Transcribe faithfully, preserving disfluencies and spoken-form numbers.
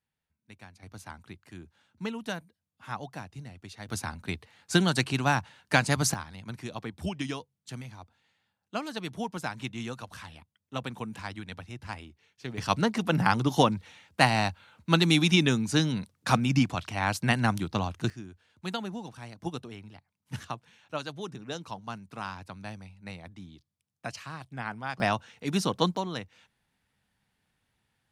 ในการใช้ภาษาอังกฤษคือไม่รู้จะหาโอกาสที่ไหนไปใช้ภาษาอังกฤษซึ่งเราจะคิดว่าการใช้ภาษาเนี่ยมันคือเอาไปพูดเยอะๆใช่ไหมครับแล้วเราจะไปพูดภาษาอังกฤษเยอะๆกับใครอ่ะเราเป็นคนไทยอยู่ในประเทศไทยใช่ไหมครับนั่นคือปัญหาของทุกคนแต่มันจะมีวิธีหนึ่งซึ่งคำนี้ดีพอดแคสต์แนะนำอยู่ตลอดก็คือไม่ต้องไปพูดกับใครพูดกับตัวเองนี่แหละนะครับเราจะพูดถึงเรื่องของมันตราจำได้ไหมในอดีตแต่ชาตินานมากแล้วเอพิโซดต้นๆเลย